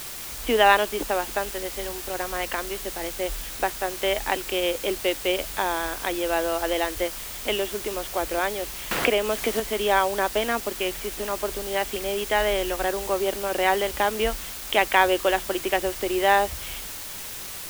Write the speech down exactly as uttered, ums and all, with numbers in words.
Ciudadanos dista bastante de ser un programa de cambio y se parece bastante al que el P P ha, ha llevado adelante en los últimos cuatro años. Creemos que eso sería una pena porque existe una oportunidad inédita de lograr un gobierno real del cambio que acabe con las políticas de austeridad,